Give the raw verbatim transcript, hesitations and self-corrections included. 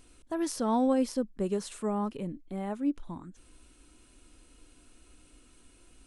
There is always the biggest frog in every pond.